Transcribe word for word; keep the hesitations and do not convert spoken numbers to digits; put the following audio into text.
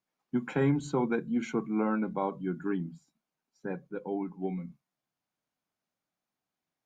"You came so that you should learn about your dreams," said the old woman.